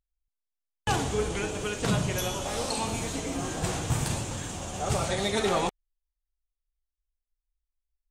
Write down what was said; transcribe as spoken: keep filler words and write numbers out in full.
Gulat na gulat siya lang. Kilala ko tayo. Pamanggi kasi. Tama, technically, mama.